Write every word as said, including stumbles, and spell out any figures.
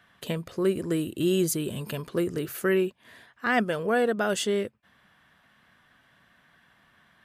completely easy and completely free. I ain't been worried about shit.